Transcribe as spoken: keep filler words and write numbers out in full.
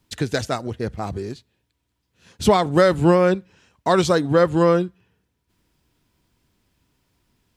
because that's not what hip hop is. That's why Rev Run, artists like Rev Run,